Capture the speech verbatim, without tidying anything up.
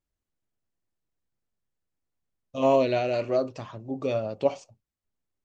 اه لا لا، الرواق بتاع حجوجة تحفة.